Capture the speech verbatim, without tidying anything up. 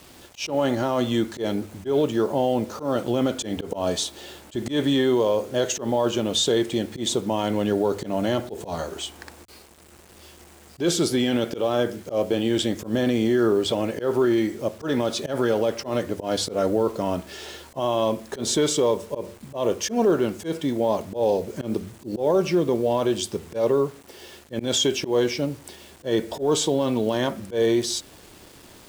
showing how you can build your own current limiting device to give you an extra margin of safety and peace of mind when you're working on amplifiers. This is the unit that I've uh, been using for many years on every, uh, pretty much every electronic device that I work on. Uh, consists of, of about a two hundred fifty watt bulb, and the larger the wattage, the better in this situation. A porcelain lamp base,